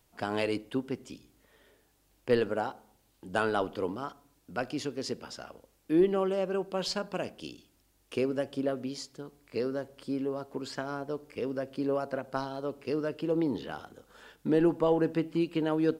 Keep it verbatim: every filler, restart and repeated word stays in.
Quand elle est tout petite, pel bras, dans l'autre main, va qui so que se passava. Uno lebro passa per aquí. ¿Qué de aquí l'ha visto? ¿Qué de aquí lo ha cruzado? ¿Qué de aquí lo ha atrapado? ¿Qué de aquí lo ha menjado? Me lo pobre petit que n'ha jo